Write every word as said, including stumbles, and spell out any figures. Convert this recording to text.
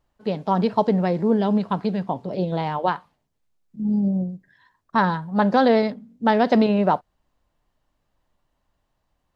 เปลี่ยนตอนที่เขาเป็นวัยรุ่นแล้วมีความคิดเป็นของตัวเองแล้วอะอืมค่ะมันก็เลยมันก็จะมีแบบ